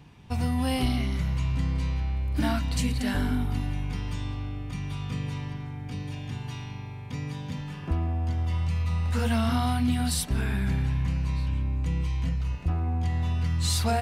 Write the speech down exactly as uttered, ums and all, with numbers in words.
The wind knocked you down. Put on your spurs, sweat.